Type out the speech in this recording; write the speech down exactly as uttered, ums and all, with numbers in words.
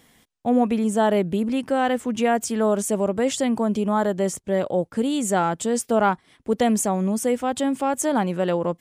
O mobilizare biblică a refugiaților, se vorbește în continuare despre o criză a acestora, putem sau nu să-i facem față la nivel european.